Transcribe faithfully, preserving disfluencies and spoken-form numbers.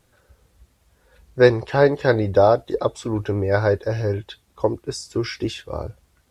Wenn kein Kandidat die absolute Mehrheit erhält, kommt es zur Stichwahl.